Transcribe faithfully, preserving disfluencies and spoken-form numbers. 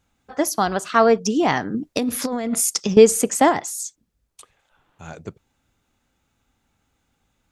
This one was how a D M influenced his success. Uh, the